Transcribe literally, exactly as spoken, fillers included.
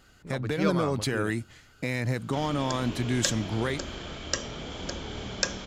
have no, been in the military and have gone on to do some great